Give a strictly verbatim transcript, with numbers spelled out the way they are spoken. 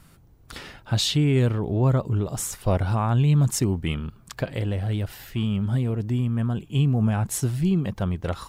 השיר וראול אספר, העלים הצהובים, כאלה היפים, היורדים, ממלאים ומעצבים את המדרחוב.